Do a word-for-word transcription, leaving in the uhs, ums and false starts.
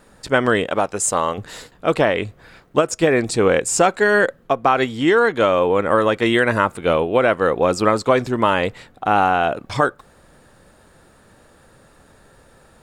to memory about this song. Okay, let's get into it. Sucker, about a year ago, or like a year and a half ago, whatever it was, when I was going through my uh, heart